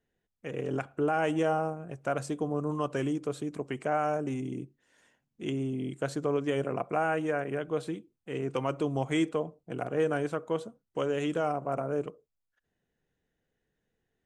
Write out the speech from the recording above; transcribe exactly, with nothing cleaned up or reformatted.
Eh, las playas, estar así como en un hotelito así tropical y, y casi todos los días ir a la playa y algo así, eh, tomarte un mojito en la arena y esas cosas, puedes ir a Varadero.